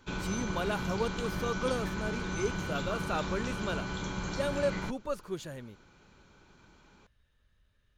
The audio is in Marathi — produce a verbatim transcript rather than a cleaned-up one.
छी, मला हवं ते सगळं असणारी एक जागा सापडलीच मला. त्यामुळे खूपच खुश आहे मी.